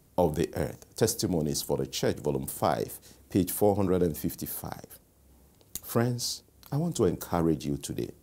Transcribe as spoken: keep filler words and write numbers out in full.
of the earth. Testimonies for the Church, Volume five, page four hundred fifty-five. Friends, I want to encourage you today.